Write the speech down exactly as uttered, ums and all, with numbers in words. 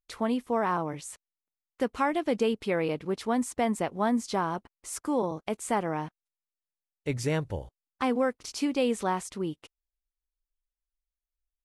twenty-four hours. The part of a day period which one spends at one's job, school, et cetera. Example. I worked two days last week.